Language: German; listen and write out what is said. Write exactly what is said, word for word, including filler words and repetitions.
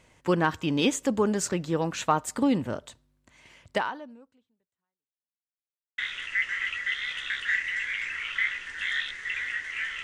wonach die nächste Bundesregierung schwarz-grün wird. Da alle möglichen